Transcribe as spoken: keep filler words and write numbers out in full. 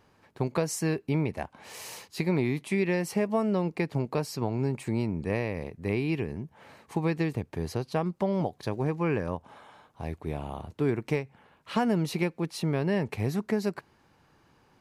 돈가스입니다. 지금 일주일에 세 번 넘게 돈가스 먹는 중인데 내일은 후배들 대표해서 짬뽕 먹자고 해볼래요. 아이고야, 또 이렇게 한 음식에 꽂히면은 계속해서